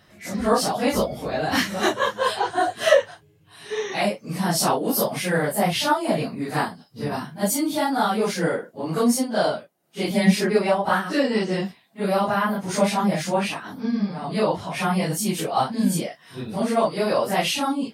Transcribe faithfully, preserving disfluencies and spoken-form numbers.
什么时候小黑总回来？哎，你看小吴总是在商业领域干的，对吧？那今天呢，又是我们更新的这天是六幺八，对对对，六幺八呢不说商业说啥呢？嗯，然后又有跑商业的记者一姐、嗯，同时我们又有在商业